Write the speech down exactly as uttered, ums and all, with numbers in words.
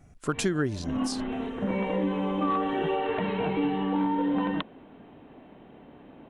for two reasons.